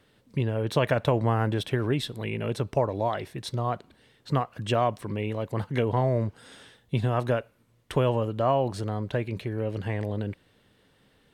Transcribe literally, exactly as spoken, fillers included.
You know, it's like I told mine just here recently, you know, it's a part of life. It's not, it's not a job for me. Like when I go home, you know, I've got twelve other dogs that I'm taking care of and handling. And